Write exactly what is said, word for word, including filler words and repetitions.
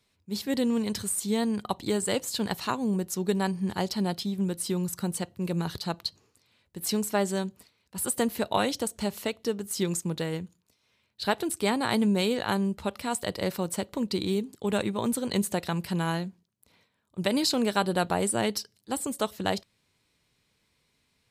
Mich würde nun interessieren, ob ihr selbst schon Erfahrungen mit sogenannten alternativen Beziehungskonzepten gemacht habt. Beziehungsweise, was ist denn für euch das perfekte Beziehungsmodell? Schreibt uns gerne eine Mail an podcast at l v z punkt d e oder über unseren Instagram-Kanal. Und wenn ihr schon gerade dabei seid, lasst uns doch vielleicht